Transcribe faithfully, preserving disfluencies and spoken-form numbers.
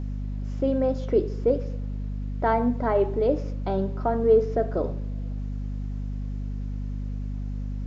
Simei Street six, Tan Tye Place and Conway Circle